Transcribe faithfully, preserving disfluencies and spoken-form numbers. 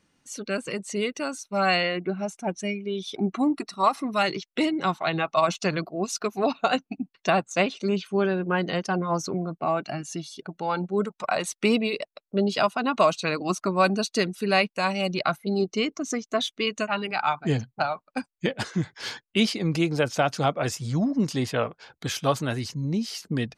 Dass du das erzählt hast, weil du hast tatsächlich 'n Punkt getroffen, weil ich bin auf einer Baustelle groß geworden. Tatsächlich wurde mein Elternhaus umgebaut, als ich geboren wurde. Als Baby bin ich auf einer Baustelle groß geworden, das stimmt. Vielleicht daher die Affinität, dass ich da später dran Ja. gearbeitet habe. Ja. Ich im Gegensatz dazu habe als Jugendlicher beschlossen, dass ich nicht mit